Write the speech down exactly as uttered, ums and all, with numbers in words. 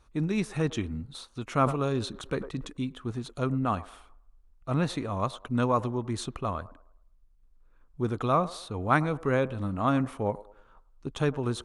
In these hedge-inns, the traveller is expected to eat with his own knife. Unless he asks, no other will be supplied. With a glass, a wang of bread, and an iron fork, the table is